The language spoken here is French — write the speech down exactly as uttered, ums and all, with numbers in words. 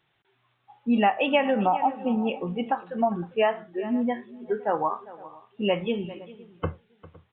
Il a également enseigné au département de théâtre de l'Université d'Ottawa, qu'il a dirigé.